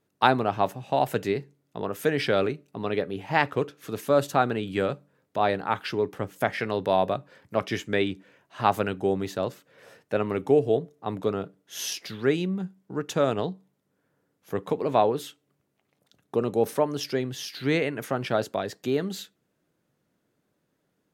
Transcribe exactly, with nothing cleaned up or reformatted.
I'm going to have half a day. I'm going to finish early. I'm going to get me haircut for the first time in a year by an actual professional barber, not just me having a go myself. Then I'm going to go home. I'm going to stream Returnal for a couple of hours. Going to go from the stream straight into Franchise Buys games.